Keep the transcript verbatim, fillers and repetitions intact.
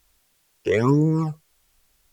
kiểu